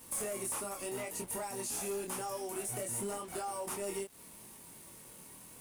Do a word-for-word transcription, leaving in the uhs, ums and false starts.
Tell you something that you probably should know. This that Slumdog Million.